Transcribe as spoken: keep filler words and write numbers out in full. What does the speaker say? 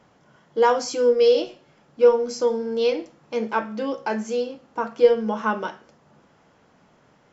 Lau Siew Mei Yeo Song Nian and Abdul Aziz Pakkeer Mohamed